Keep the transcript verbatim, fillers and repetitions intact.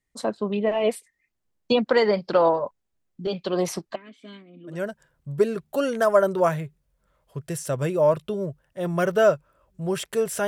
O sea, su vida es siempre dentro dentro de su casa, en lugar अञण बिल्कुलु न वणंदो आहे। हुते सभई औरतूं ऐं मर्द मुश्किल सां